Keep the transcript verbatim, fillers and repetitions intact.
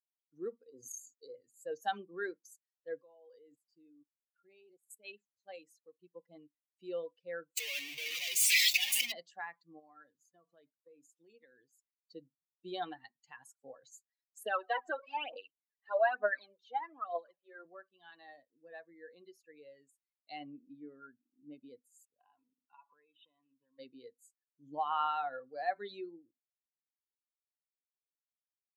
group is, is. So some groups, their goal is to create a safe place where people can feel cared for. And that's going to attract more Snowflake-based leaders to be on that task force. So that's okay. However, in general, if you're working on a whatever your industry is, and you're maybe it's um, operations or maybe it's law or wherever you